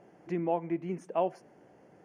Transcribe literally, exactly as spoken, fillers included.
dem morgen den Dienst auf.